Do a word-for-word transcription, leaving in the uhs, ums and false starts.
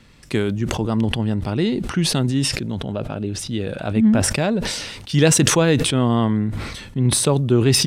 du programme dont on vient de parler, plus un disque dont on va parler aussi avec mmh. Pascal, qui là cette fois est un, une sorte de récit